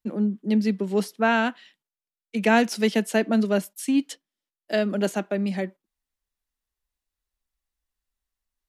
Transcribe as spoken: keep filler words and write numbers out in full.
und nehme sie bewusst wahr, egal zu welcher Zeit man sowas zieht. Ähm, und das hat bei mir halt